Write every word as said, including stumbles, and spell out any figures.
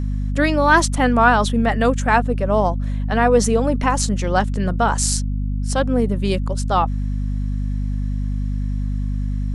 During the last ten miles, we met no traffic at all, and I was the only passenger left in the bus. Suddenly, the vehicle stopped.